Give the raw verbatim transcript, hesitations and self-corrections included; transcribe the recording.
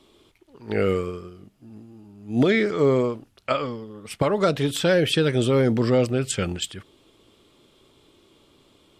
мы с порога отрицаем все так называемые буржуазные ценности.